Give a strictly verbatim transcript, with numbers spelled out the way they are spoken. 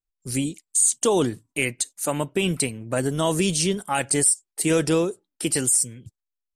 We stole it from a painting by the Norwegian artist Theodor Kittelsen.